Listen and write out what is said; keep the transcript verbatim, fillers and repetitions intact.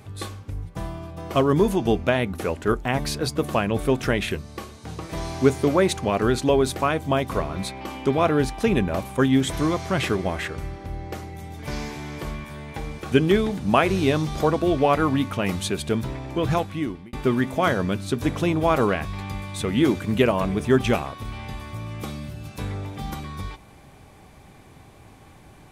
A removable bag filter acts as the final filtration. With the wastewater as low as five microns, the water is clean enough for use through a pressure washer. The new Mighty M Portable Water Reclaim System will help you meet the requirements of the Clean Water Act, so you can get on with your job.